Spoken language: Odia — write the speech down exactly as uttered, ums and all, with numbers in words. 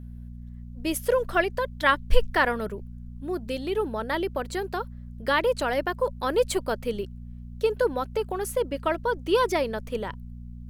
ବିଶୃଙ୍ଖଳିତ ଟ୍ରାଫିକ୍ କାରଣରୁ ମୁଁ ଦିଲ୍ଲୀରୁ ମନାଲି ପର୍ଯ୍ୟନ୍ତ ଗାଡ଼ି ଚଳାଇବାକୁ ଅନିଚ୍ଛୁକ ଥିଲି, କିନ୍ତୁ ମୋତେ କୌଣସି ବିକଳ୍ପ ଦିଆଯାଇନଥିଲା।